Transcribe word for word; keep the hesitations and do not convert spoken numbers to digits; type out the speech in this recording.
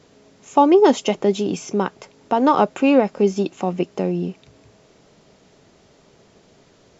forming A strategy is smart but not A prerequisite for victory